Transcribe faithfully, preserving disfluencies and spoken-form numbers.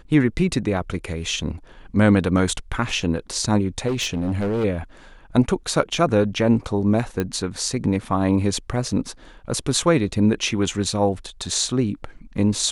He repeated the application, murmured a most passionate salutation in her ear, and took such other gentle methods of signifying his presence as persuaded him that she was resolved to sleep in